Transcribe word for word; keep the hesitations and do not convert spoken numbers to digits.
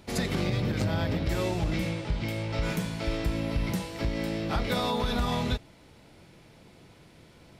Take me in, cause I can go. I'm going home to